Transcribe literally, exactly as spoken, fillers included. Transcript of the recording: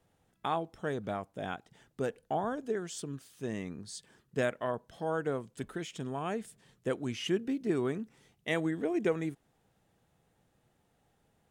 I'll pray about that. But are there some things that are part of the Christian life that we should be doing, and we really don't even